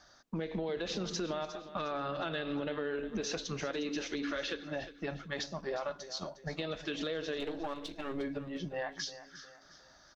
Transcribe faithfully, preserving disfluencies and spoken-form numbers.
make more additions to the map, uh, and then whenever the system's ready, you just refresh it and the, the information will be added. So again, if there's layers that you don't want, you can remove them using the X.